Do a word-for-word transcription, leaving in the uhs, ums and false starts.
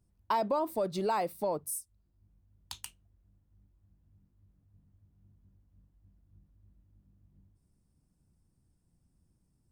I born for July fourth.